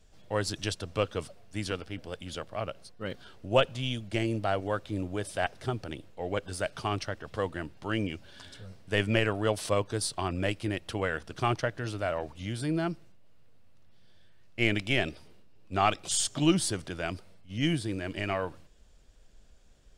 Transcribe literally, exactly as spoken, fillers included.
or is it just a book of these are the people that use our products? Right. What do you gain by working with that company, or what does that contractor program bring you? That's right. They've made a real focus on making it to where the contractors that are using them, and again, not exclusive to them, using them and are